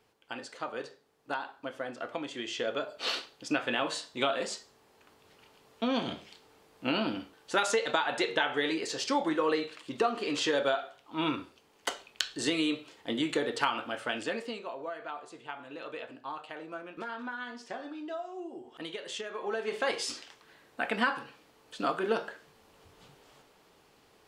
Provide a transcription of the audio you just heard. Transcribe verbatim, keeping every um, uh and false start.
and it's covered. That, my friends, I promise you is sherbet. There's nothing else. You got this? Mmm. Mmm. So that's it about a dip dab really. It's a strawberry lolly. You dunk it in sherbet. Mmm. Zingy, and you go to town at my friends. The only thing you got to worry about is if you're having a little bit of an R. Kelly moment. My mind's telling me no. And you get the sherbet all over your face. That can happen. It's not a good look.